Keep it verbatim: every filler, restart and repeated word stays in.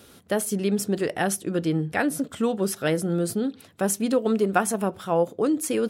dass die Lebensmittel erst über den ganzen Globus reisen müssen, was wiederum den Wasserverbrauch und C O